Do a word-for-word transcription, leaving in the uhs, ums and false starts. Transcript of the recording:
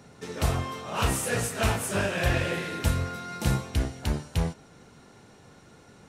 A se ztracenej.